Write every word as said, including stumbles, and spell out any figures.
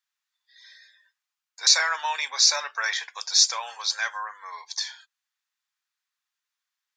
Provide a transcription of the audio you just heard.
The ceremony was celebrated but the stone was never removed.